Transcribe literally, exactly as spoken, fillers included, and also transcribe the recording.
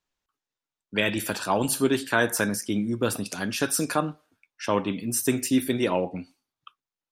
Wer die Vertrauenswürdigkeit seines Gegenübers nicht einschätzen kann, schaut ihm instinktiv in die Augen.